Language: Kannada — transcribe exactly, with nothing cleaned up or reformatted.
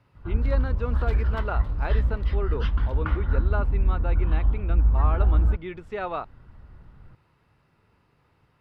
ಇಂಡಿಯಾನ ಜೋನ್ಸ್ ಆಗಿದ್ನಲ್ಲ ಹ್ಯಾರಿಸನ್ ಫೋರ್ಡು, ಅವೊಂದು ಎಲ್ಲಾ ಸಿನಿಮಾದಾಗಿನ ಆಕ್ಟಿಂಗ್ ನಂಗೆ ಭಾಳ ಮನ್ಸಿಗೆ ಹಿಡಿಸ್ಯಾವ.